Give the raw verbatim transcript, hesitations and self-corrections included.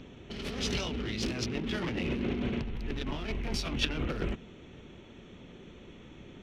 First Hell Priest has been terminated. The demonic consumption of Earth